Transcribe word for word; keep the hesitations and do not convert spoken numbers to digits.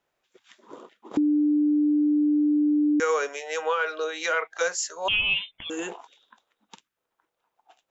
Сделай минимальную яркость.